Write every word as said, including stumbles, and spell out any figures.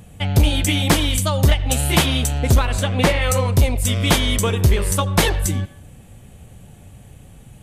Let me be me, so let me see. They try to shut me down on M T V, but it feels so empty.